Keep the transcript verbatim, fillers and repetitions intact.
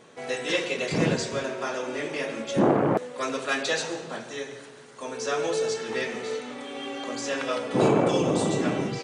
Del día que dejé la escuela para unirme a luchar, cuando Francesco partió, comenzamos a escribirnos, conserva todos sus ganas.